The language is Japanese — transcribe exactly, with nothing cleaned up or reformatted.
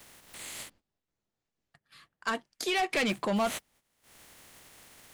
明らかに困っ